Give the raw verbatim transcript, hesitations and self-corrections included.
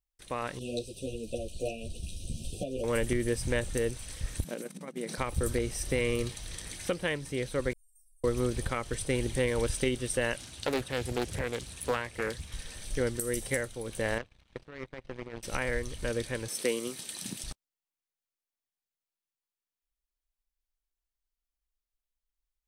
spot here is between the dark black. Probably don't want to do this method. Uh, that's probably a copper-based stain. Sometimes the ascorbic will remove the copper stain depending on what stage it's at. Other times it may turn it blacker. You want to be very careful with that. It's very effective against iron and other kind of staining.